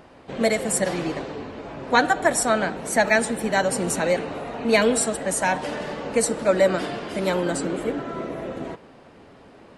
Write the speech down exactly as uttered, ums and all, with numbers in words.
merece ser vivida. ¿Cuántas personas se habrán suicidado sin saber, ni aún sospechar, que sus problemas tenían una solución?